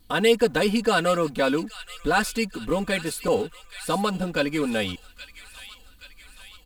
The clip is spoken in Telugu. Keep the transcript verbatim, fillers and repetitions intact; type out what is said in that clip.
అనేక దైహిక అనారోగ్యాలు ప్లాస్టిక్ బ్రోన్కైటిస్తో సంబంధం కలిగి ఉన్నాయి.